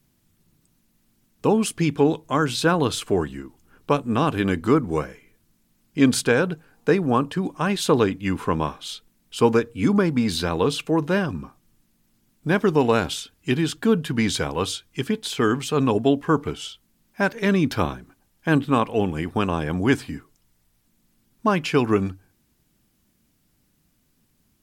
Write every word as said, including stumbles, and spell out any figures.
Those people are zealous for you, but not in a good way. Instead, they want to isolate you from us, so that you may be zealous for them. Nevertheless, it is good to be zealous if it serves a noble purpose, at any time, and not only when I am with you. My children,